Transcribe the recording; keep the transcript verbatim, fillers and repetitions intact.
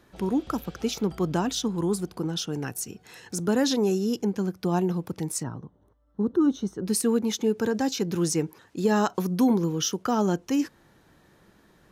Порука фактично подальшого розвитку нашої нації, збереження її інтелектуального потенціалу. Готуючись до сьогоднішньої передачі, друзі, я вдумливо шукала тих,